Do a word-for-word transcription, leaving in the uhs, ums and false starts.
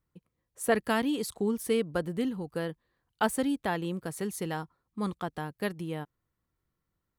سرکاری اسکول سے بددل ہو کر عصری تعلیم کا سلسلہ منقطع کر دیا ۔